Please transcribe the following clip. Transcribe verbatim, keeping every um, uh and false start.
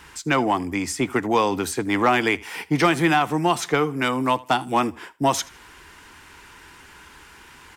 It's No One, The Secret World of Sidney Riley. He joins me now from Moscow. No, not that one. Moscow.